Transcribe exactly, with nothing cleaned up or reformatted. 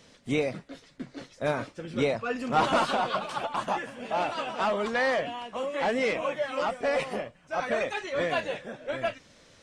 예. 야, 잠시만, 예. 빨리 좀. 아, 아, 아, 원래. 아니, 앞에. 자, 앞에, 여기까지, 여기까지. 예. 여기까지.